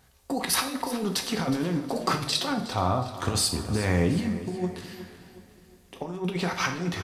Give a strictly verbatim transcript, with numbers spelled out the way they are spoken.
꼭 상위권으로 특히 가면은 꼭 그렇지도 않다. 그렇습니다. 네, 이게 뭐 어느 정도 이렇게 반영이 되